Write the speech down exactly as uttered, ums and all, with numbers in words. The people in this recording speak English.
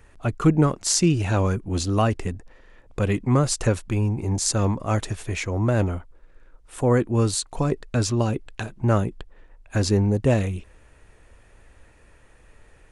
I could not see how it was lighted, but it must have been in some artificial manner, for it was quite as light at night as in the day.